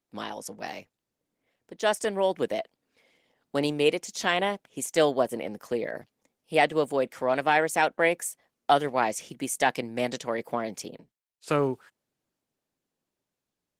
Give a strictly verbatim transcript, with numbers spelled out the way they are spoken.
miles away. But Justin rolled with it. When he made it to China, he still wasn't in the clear. He had to avoid coronavirus outbreaks. Otherwise, he'd be stuck in mandatory quarantine. So